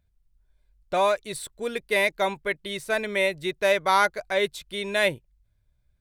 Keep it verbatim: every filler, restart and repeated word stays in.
तऽ इसकुलकेँ कम्पीटिशनमे जितयबाक अछि कि नहि?